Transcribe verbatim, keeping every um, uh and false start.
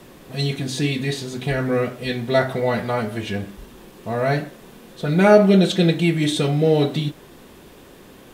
and you can see this is the camera in black and white night vision. Alright, so now I'm just going to give you some more details.